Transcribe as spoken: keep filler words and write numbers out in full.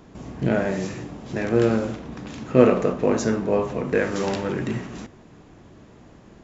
I never heard of the poison ball for damn long already